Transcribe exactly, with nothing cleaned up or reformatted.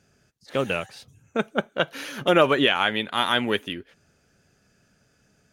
Let's go Ducks. Oh no, but yeah, I mean, I, I'm with you.